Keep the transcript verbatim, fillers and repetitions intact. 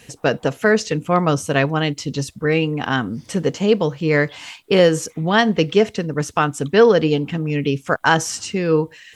But the first and foremost that I wanted to just bring um, to the table here is, one, the gift and the responsibility in community for us to